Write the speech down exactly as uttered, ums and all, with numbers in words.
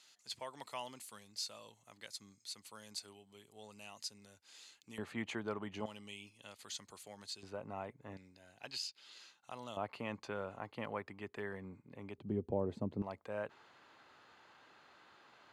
It's Parker McCollum and friends. So I've got some some friends who will be will announce in the near future that'll be joining me uh, for some performances that night. And uh, I just I don't know. I can't uh, I can't wait to get there and, and get to be a part of something like that.